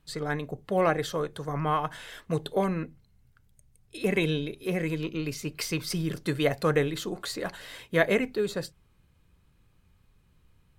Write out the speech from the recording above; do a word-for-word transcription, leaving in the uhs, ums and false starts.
sillain niin kuin polarisoituva maa, mutta on eri, erillisiksi siirtyviä todellisuuksia. Ja erityisesti